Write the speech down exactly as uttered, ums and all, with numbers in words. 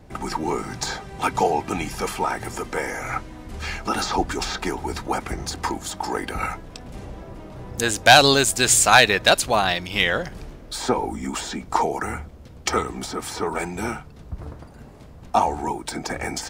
With words, like all beneath the flag of the bear. Let us hope your skill with weapons proves greater. This battle is decided. That's why I'm here. So you seek quarter? Terms of surrender? Our roads into N C